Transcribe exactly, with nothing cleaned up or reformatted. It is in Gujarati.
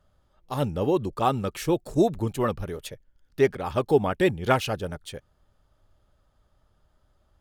આ નવો દુકાન નકશો ખૂબ ગૂંચવણભર્યો છે. તે ગ્રાહકો માટે નિરાશાજનક છે.